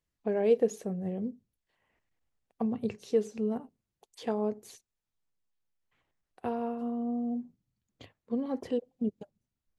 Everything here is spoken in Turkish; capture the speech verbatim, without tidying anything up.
Parayı da sanırım. Ama ilk yazılı kağıt. Aa, bunu hatırlamıyorum.